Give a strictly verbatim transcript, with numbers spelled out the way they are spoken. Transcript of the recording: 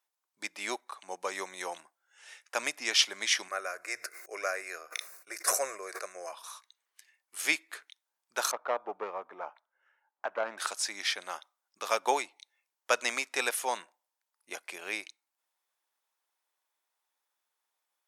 בדיוק כמו ביום יום. תמיד יש למישהו מה להגיד או להעיר, לטחון לו את המוח. ויק דחקה בו ברגלה. עדיין חצי ישנה. דרגוי, פדנימי טלפון. יקירי.